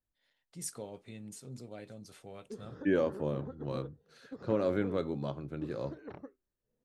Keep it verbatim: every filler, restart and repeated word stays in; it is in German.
Die Scorpions und so weiter und so fort. Ne? Ja, voll, voll. Kann man auf jeden Fall gut machen, finde ich auch.